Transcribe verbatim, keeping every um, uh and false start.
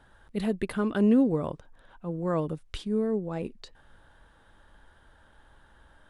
It had become a new world, a world of pure white.